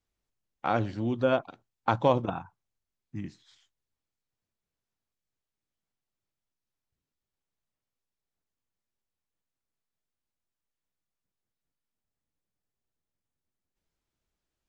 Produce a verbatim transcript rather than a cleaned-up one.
Ajuda a acordar. Isso.